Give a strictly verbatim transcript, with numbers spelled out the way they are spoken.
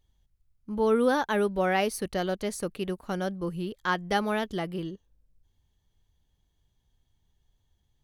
বৰুৱা আৰু বৰাই চোতালতে চকী দুখনত বহি আড্ডা মৰাত লাগিল